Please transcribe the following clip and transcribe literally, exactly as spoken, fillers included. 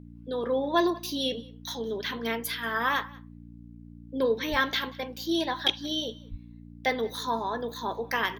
หนูรู้ว่าลูกทีมของหนูทำงานช้าหนูพยายามทำเต็มที่แล้วค่ะพี่แต่หนูขอหนูขอโอกาส